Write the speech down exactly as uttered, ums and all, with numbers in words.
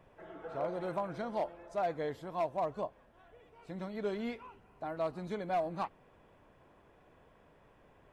挑一个对方的身后，再给十号霍尔克，形成一对一。但是到禁区里面，我们看